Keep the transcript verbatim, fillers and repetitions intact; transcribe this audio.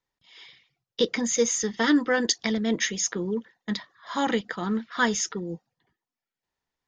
It consists of Van Brunt Elementary School and Horicon High School.